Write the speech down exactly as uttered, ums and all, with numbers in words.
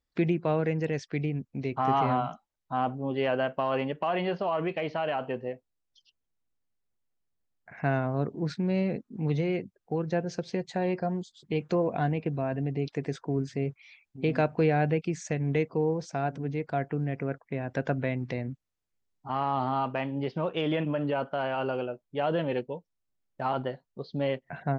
PD power ranger SPD देखते हाँ थे हम। हाँ हाँ, मुझे याद है पावर रेंजर। पावर रेंजर तो और भी कई सारे आते थे। हाँ, और उसमें मुझे और ज्यादा सबसे अच्छा एक हम एक तो आने के बाद में देखते थे स्कूल से। एक हम्म, आपको याद है कि संडे को सात बजे कार्टून नेटवर्क पे आता था बेन टेन। हाँ हाँ, बैंड जिसमें वो एलियन बन जाता है अलग अलग, याद है मेरे को। याद है उसमें। हाँ